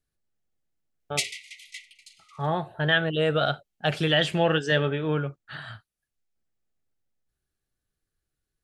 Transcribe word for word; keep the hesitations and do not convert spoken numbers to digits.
اه. آه، هنعمل ايه بقى؟ اكل العيش مر زي ما بيقولوا.